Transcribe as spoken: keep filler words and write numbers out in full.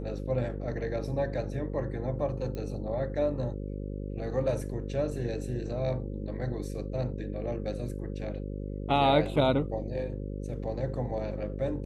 Entonces, por ejemplo, agregas una canción porque una parte te sonó bacana, luego la escuchas y decís, ah, no me gustó tanto y no la volvés a escuchar. Y a Ah, veces se claro. pone, se pone como de repente.